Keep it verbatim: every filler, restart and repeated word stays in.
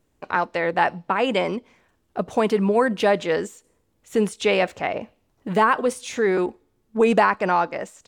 out there that Biden appointed more judges since J F K. That was true way back in August.